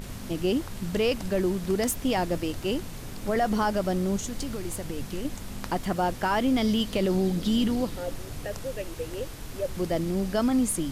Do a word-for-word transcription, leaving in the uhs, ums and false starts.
ಗೆ ಬ್ರೇಕ್ಗಳು ದುರಸ್ತಿಯಾಗಬೇಕೇ, ಒಳಭಾಗವನ್ನು ಶುಚಿಗೊಳಿಸಬೇಕೇ ಅಥವಾ ಕಾರಿನಲ್ಲಿ ಕೆಲವು ಗೀರು ಹಾಗೂ ತಗ್ಗುಗಳಿವೆಯೇ ಎಂಬುದನ್ನು ಗಮನಿಸಿ.